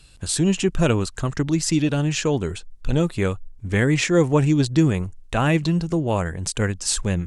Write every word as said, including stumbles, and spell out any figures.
As soon as Geppetto was comfortably seated on his shoulders, Pinocchio, very sure of what he was doing, dived into the water and started to swim.